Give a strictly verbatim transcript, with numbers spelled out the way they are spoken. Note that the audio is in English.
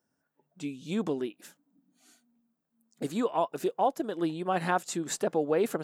do you believe? If you, if you ultimately, you might have to step away from